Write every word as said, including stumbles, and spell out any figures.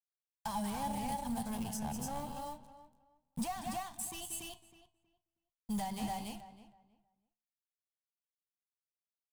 A ver, déjame revisarlo. Ya, ya, sí, sí. Dale, dale.